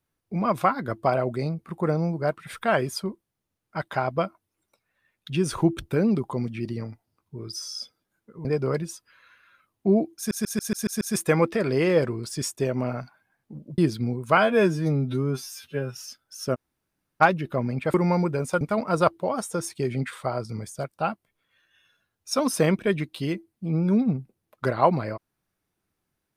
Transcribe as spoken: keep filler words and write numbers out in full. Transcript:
uma vaga para alguém procurando um lugar para ficar. Isso acaba disruptando, como diriam os vendedores, o sistema hoteleiro, o sistema turismo. Várias indústrias são radicalmente por uma mudança. Então, as apostas que a gente faz numa startup são sempre a de que, em um grau maior,